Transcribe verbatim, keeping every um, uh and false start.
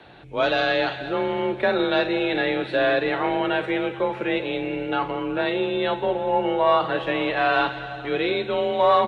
ولا يحزنك الذين يسارعون في الكفر إنهم لن يضروا الله شيئا يريد الله